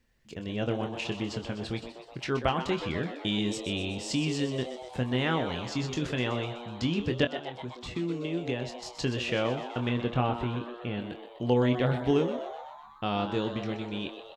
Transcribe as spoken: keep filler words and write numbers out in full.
And the other one should be sometime this week. What you're about to hear is a season finale, season two finale, deep dive with two new guests to the show, Amanda Toffee and Lori Darkblue. Uh, they'll be joining me